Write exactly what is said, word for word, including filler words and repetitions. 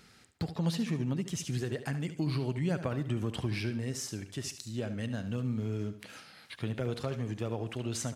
Pour commencer, je vais vous demander qu'est-ce qui vous avait amené aujourd'hui à parler de votre jeunesse ? Qu'est-ce qui amène un homme, euh, je ne connais pas votre âge, mais vous devez avoir autour de cinquante